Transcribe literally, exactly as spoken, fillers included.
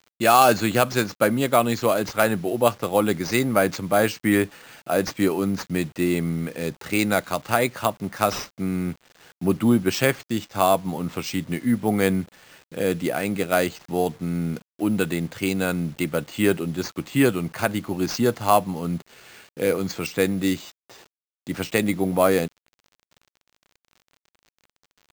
Ja, also ich habe es jetzt bei mir gar nicht so als reine Beobachterrolle gesehen, weil zum Beispiel, als wir uns mit dem äh, Trainer-Karteikartenkasten-Modul beschäftigt haben und verschiedene Übungen, äh, die eingereicht wurden, unter den Trainern debattiert und diskutiert und kategorisiert haben und äh, uns verständigt, die Verständigung war ja